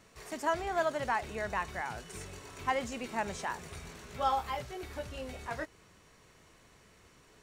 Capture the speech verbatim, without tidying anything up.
So tell me a little bit about your background. How did you become a chef? Well, I've been cooking ever